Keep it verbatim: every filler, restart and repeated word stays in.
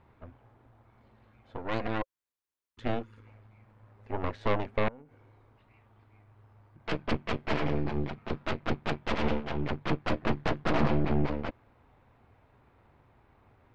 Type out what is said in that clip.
So right now, Bluetooth through my Sony phone.